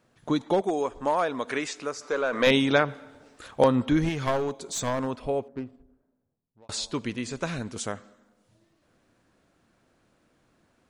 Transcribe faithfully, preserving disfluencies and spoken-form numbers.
Kuid kogu maailma kristlastele, meile on tühihaud saanud hoopis vastupidise tähenduse.